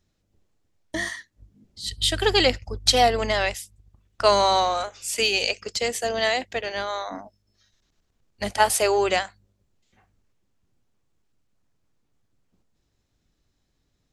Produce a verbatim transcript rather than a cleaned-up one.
Yo, yo creo que lo escuché alguna vez. Como, sí, escuché eso alguna vez, pero no, no estaba segura.